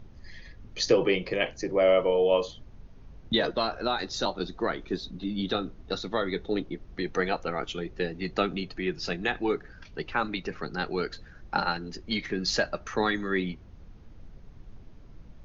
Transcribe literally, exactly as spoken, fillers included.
still being connected wherever I was. Yeah, that that itself is great, because you don't. That's a very good point you, you bring up there. Actually, you don't need to be in the same network. They can be different networks, and you can set a primary